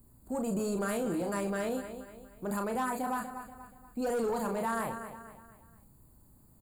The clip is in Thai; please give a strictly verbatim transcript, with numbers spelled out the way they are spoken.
พูดดีๆไหมหรือยังไงไหมมันทำไม่ได้ใช่ปะพี่ได้รู้ว่าทำไม่ได้